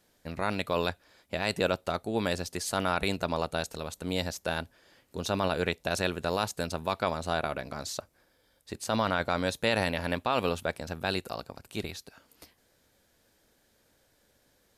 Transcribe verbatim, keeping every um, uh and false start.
rannikolle, ja äiti odottaa kuumeisesti sanaa rintamalla taistelevasta miehestään, kun samalla yrittää selvitä lastensa vakavan sairauden kanssa. Sitten samaan aikaan myös perheen ja hänen palvelusväkensä välit alkavat kiristyä.